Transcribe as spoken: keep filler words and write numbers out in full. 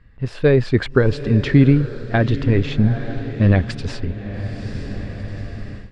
His face expressed entreaty, agitation, and ecstasy.